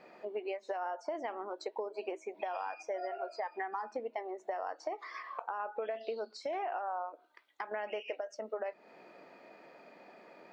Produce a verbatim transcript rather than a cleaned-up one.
Ingredients দেওয়া আছে, যেমন হচ্ছে কোজিক অ্যাসিড দেওয়া আছে, দেন হচ্ছে আপনার মাল্টিভিটামিনস দেওয়া আছে। প্রোডাক্টটি হচ্ছে আপনারা দেখতে পাচ্ছেন প্রোডাক্ট